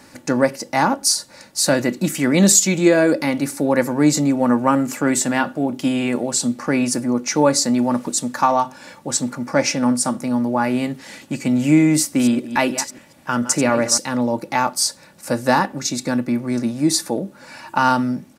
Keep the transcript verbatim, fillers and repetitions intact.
direct outs, so that if you're in a studio and if for whatever reason you want to run through some outboard gear or some pre's of your choice and you want to put some colour or some compression on something on the way in, you can use the eight um, T R S analog outs for that, which is going to be really useful. Um,